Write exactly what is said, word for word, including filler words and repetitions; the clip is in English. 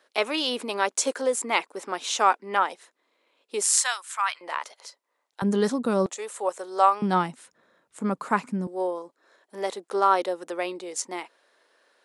Every evening I tickle his neck with my sharp knife. He is so frightened at it." And the little girl drew forth a long knife from a crack in the wall and let it glide over the reindeer's neck.